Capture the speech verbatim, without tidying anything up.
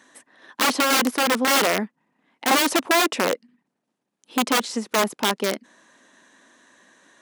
I shall write a sort of letter. And there's her portrait. He touched his breast pocket.